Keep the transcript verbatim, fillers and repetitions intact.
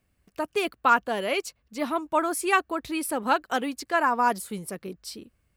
ततेक पातर अछि जे हम पड़ोसिया कोठरी सभक अरुचिकर आवाज सुनि सकैत छी।